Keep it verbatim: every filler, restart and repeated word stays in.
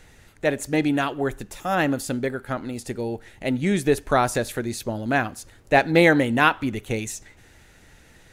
that it's maybe not worth the time of some bigger companies to go and use this process for these small amounts. That may or may not be the case.